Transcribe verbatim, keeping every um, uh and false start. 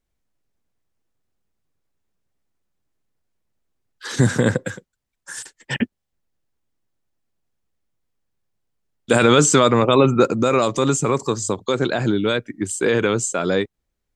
ده احنا بس بعد ما نخلص د- دوري الابطال لسه هندخل في صفقات الاهلي دلوقتي، بس اهدى بس عليا.